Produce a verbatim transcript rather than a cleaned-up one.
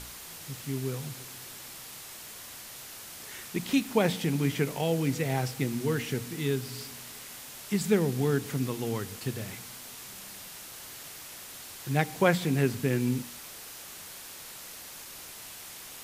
if you will. The key question we should always ask in worship is, is there a word from the Lord today? And that question has been